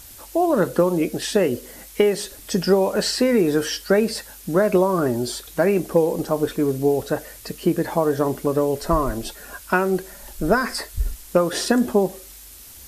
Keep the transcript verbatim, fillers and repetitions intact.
All that I've done, you can see, is to draw a series of straight red lines. Very important, obviously, with water to keep it horizontal at all times. And that, those simple